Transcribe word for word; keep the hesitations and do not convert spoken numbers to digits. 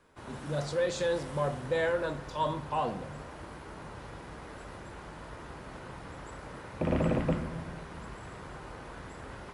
Illustrations by Bern and Tom Palmer.